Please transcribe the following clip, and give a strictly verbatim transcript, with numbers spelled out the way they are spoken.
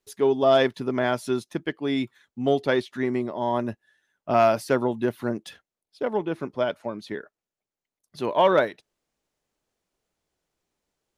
go live to the masses, typically multi-streaming on uh, several different several different platforms here. So, all right.